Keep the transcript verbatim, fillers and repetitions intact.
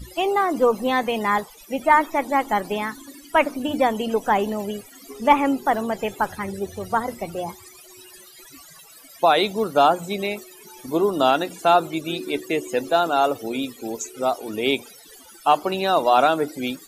इन्हां जोगियां दे नाल विचार चर्चा करदिआं भटकदी जांदी लुकाई नूं भी वहम भरम अते पखंड विचों बाहर कढिआ। भाई गुरदास जी ने गुरु नानक साहब जी की इत्थे सिद्धां नाल होई गोष्ठ का उल्लेख अपनियां वारां विच भी